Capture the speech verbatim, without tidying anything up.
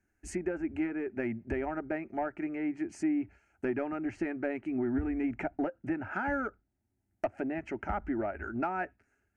C doesn't get it. They they aren't a bank marketing agency. They don't understand banking. We really need co- – then hire a financial copywriter, not